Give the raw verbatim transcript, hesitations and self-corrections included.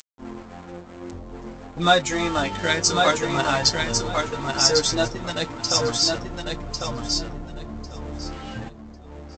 In my dream, I cried so hard that my eyes cried so hard that my eyes. There was nothing that I could tell myself. Nothing that I could tell myself.